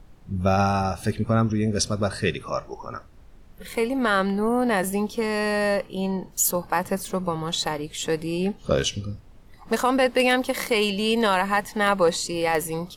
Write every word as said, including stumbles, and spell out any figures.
و فکر میکنم روی این قسمت باید خیلی کار بکنم. خیلی ممنون از اینکه این صحبتت رو با ما شریک شدی. خواهش میکنم. میخوام بهت بگم که خیلی ناراحت نباشی از این